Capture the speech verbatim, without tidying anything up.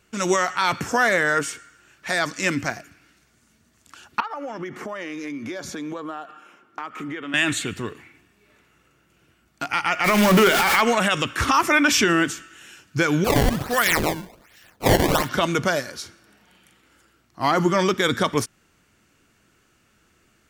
where our prayers have impact. I don't want to be praying and guessing whether or not I can get an answer through. I, I, I don't want to do that. I, I want to have the confident assurance that what I'm praying will come to pass. All right, we're going to look at a couple of